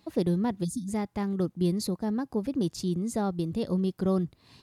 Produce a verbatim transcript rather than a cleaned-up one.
phải đối mặt với sự gia tăng đột biến số ca mắc covid mười chín do biến thể Omicron.